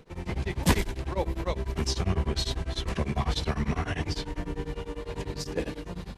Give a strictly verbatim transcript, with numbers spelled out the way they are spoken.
Rope, rope. And some of us sort of lost our minds. He's dead.